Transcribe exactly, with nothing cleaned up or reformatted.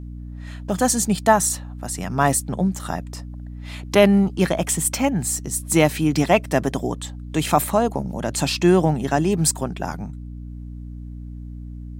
Doch das ist nicht das, was sie am meisten umtreibt. Denn ihre Existenz ist sehr viel direkter bedroht durch Verfolgung oder Zerstörung ihrer Lebensgrundlagen.